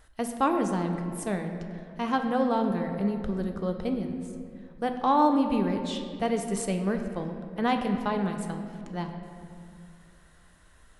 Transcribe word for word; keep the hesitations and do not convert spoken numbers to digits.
As far as I am concerned, I have no longer any political opinions. Let all me be rich, that is to say mirthful, and I confine myself to that.